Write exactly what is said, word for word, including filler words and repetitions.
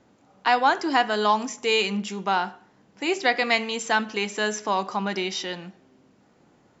I want to have a long stay in Juba please recommend me some places for accommodation